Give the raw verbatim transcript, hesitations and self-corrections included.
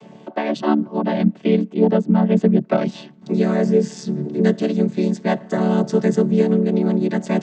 vorbeischauen oder empfehlt ihr, dass man reserviert bei euch? Ja, es ist natürlich empfehlenswert, da zu reservieren und wir nehmen jederzeit